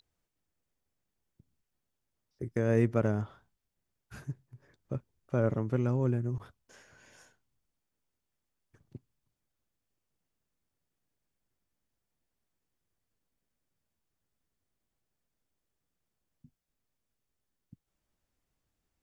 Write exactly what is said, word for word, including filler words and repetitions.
Se queda ahí para, pa- para romper la bola, ¿no?